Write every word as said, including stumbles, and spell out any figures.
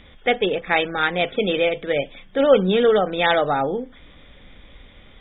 သက်သေအခိုင်အမာနဲ့ဖြစ်နေတဲ့အတွက်သူတို့ညင်းလို့တော့မရတော့ပါဘူး